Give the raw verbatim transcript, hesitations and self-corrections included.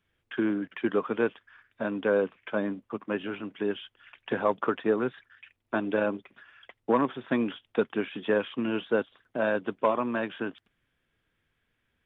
to, to look at it and uh, try and put measures in place to help curtail it. And um, one of the things that they're suggesting is that uh, the bottom exit